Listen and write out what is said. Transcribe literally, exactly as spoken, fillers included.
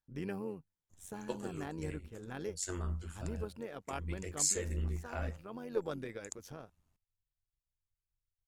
दिनहुँ साना नानीहरू खेल्नाले हामी बस्ने अपार्टमेन्ट कम्प्लेक्स साह्रै रमाइलो बन्दै गएको छ।